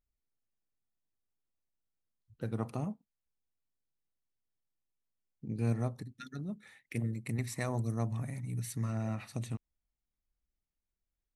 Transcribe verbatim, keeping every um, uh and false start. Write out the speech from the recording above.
انت جربتها؟ جربت النهارده. كان كان نفسي أوي أجربها يعني، بس ما حصلش.